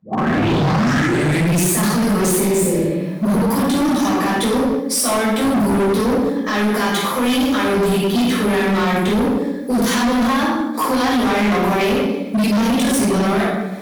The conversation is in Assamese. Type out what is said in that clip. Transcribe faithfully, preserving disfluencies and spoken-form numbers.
বিশ্বাসত হৈছে যে মুখটো থকাটো স্বৰটো গুৰুটো আৰু কাঠখৰি আৰু ঢেঁকী থোৰাৰ মাৰটো উঠা বহা খোৱা লোৱাৰ লগৰে বিবাহিত জীৱনৰ